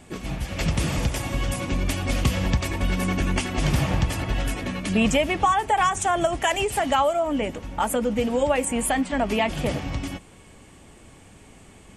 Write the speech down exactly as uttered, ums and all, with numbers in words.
BJP పాలిత రాష్ట్రాల్లో కనీస గౌరవం లేదు. అసదుద్దీన్ ఓవైసీ సంచలన వ్యాఖ్యలు.